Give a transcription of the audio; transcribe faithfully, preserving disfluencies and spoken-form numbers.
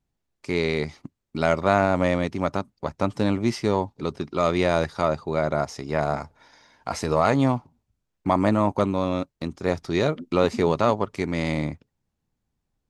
que la verdad me metí mata- bastante en el vicio. Lo, te- lo había dejado de jugar hace ya, hace dos años, más o menos cuando entré a estudiar. Lo dejé botado porque me,